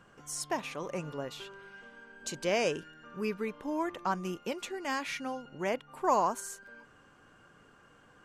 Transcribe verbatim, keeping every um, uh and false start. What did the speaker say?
Special English. Today, we report on the International Red Cross